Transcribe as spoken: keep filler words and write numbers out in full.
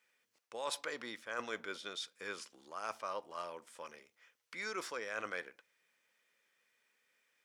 Boss Baby Family Business is laugh out loud funny, beautifully animated.